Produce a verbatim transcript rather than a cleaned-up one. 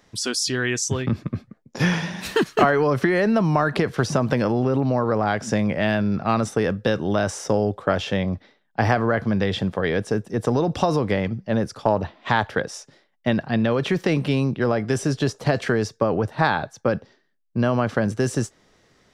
so seriously. All right, well, if you're in the market for something a little more relaxing and honestly a bit less soul crushing, I have a recommendation for you. It's a, it's a little puzzle game, and it's called Hatris. And I know what you're thinking. You're like, this is just Tetris, but with hats. But no, my friends, this is